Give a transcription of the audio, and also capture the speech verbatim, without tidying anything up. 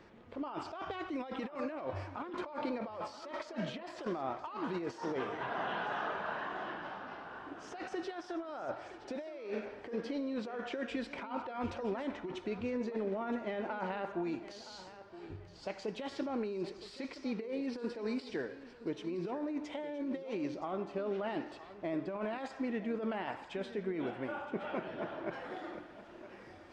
Come on, stop acting like you don't know. I'm talking about sexagesima, obviously. Sexagesima. Today continues our church's countdown to Lent, which begins in one and a half weeks. Sexagesima means sixty days until Easter, which means only ten days until Lent. And don't ask me to do the math, just agree with me.